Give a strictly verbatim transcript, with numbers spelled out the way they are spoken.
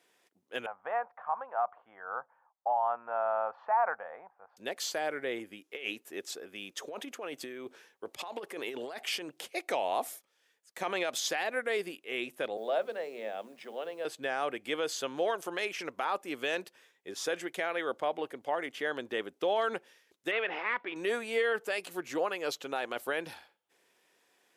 an event coming up here on uh, Saturday. Next Saturday, the eighth, it's the twenty twenty-two Republican election kickoff. It's coming up Saturday the eighth at eleven a.m. Joining us now to give us some more information about the event is Sedgwick County Republican Party Chairman David Thorne. David, Happy New Year. Thank you for joining us tonight, my friend.